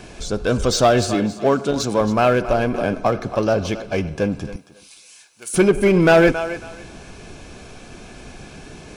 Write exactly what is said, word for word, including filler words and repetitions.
that emphasize the importance of our maritime and archipelagic identity. The Philippine Maritime